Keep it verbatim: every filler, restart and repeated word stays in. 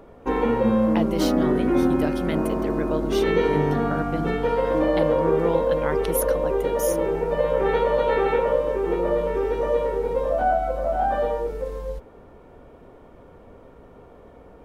Additionally, he documented the revolution in the urban and rural anarchist collectives.